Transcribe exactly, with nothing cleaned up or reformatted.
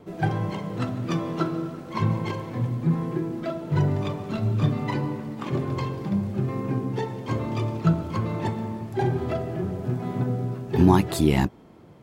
Moi qui ai